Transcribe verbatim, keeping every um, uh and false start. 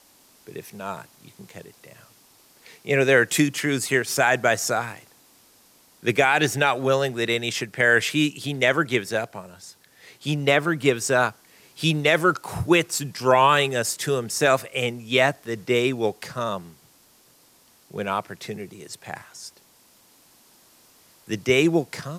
But if not, you can cut it down. You know, there are two truths here side by side. The God is not willing that any should perish. He, he never gives up on us. He never gives up. He never quits drawing us to himself, and yet the day will come when opportunity is past. The day will come